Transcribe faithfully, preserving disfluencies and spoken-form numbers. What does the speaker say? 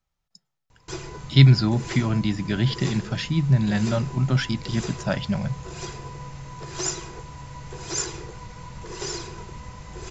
Ebenso führen diese Gerichte in verschiedenen Ländern unterschiedliche Bezeichnungen.